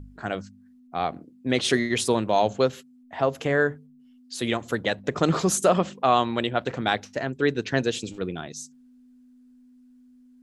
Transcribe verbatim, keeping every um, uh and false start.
kind of um, make sure you're still involved with healthcare so you don't forget the clinical stuff um, when you have to come back to M three. The transition is really nice.